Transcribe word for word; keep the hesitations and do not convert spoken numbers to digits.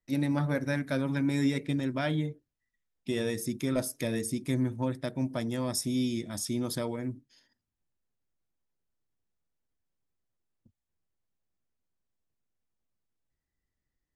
tiene más verdad el calor del mediodía que en el valle, que a decir que las, que a decir que es mejor estar acompañado así, así no sea bueno.